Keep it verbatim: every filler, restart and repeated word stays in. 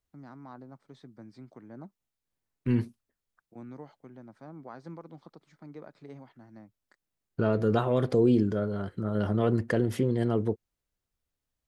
يا عم علينا فلوس البنزين كلنا، مم. ونروح كلنا فاهم، وعايزين برضو نخطط نشوف هنجيب اكل ايه واحنا هناك. لا ده ده حوار طويل، ده, ده احنا هنقعد نتكلم فيه من هنا لبكرة.